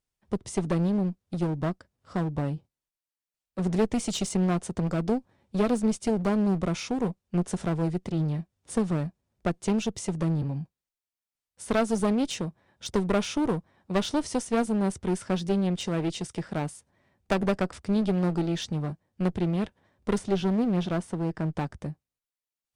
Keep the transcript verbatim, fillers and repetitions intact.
под псевдонимом Елбак Халбай. В две тысячи семнадцатом году я разместил данную брошюру на цифровой витрине цэ вэ под тем же псевдонимом. Сразу замечу, что в брошюру вошло все связанное с происхождением человеческих рас, тогда как в книге много лишнего, например, прослежены межрасовые контакты.